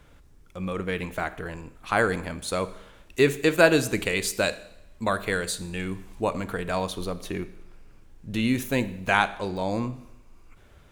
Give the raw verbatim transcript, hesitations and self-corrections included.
a motivating factor in hiring him. So if if that is the case, that Mark Harris knew what McRae Dulles was up to, do you think that alone